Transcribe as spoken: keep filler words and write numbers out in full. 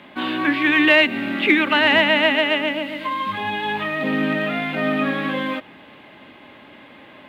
je les tuerai.